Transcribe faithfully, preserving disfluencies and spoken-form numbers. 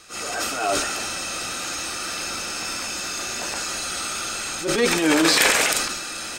The big news